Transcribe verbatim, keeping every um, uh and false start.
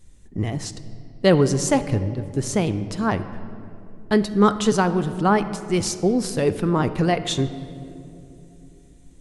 nest, there was a second of the same type, and much as I would have liked this also for my collection,